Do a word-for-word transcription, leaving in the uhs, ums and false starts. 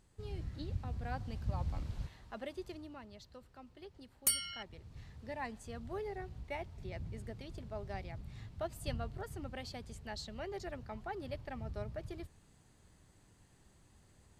И обратный клапан. Обратите внимание, что в комплект не входит кабель. Гарантия бойлера пять лет. Изготовитель Болгария. По всем вопросам обращайтесь к нашим менеджерам компании Электромотор по телефону